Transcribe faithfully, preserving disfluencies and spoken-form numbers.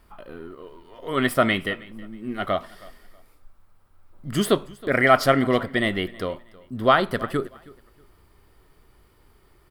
onestamente, una cosa, giusto per rilacciarmi quello che appena hai detto, Dwight è proprio